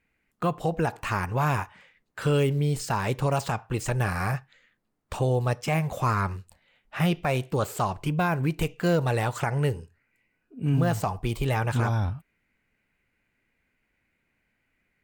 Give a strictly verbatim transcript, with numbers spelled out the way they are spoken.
ก็พบหลักฐานว่าเคยมีสายโทรศัพท์ปริศนาโทรมาแจ้งความให้ไปตรวจสอบที่บ้านวิทเทเกอร์มาแล้วครั้งหนึ่งเมื่อสองปีที่แล้วนะครับ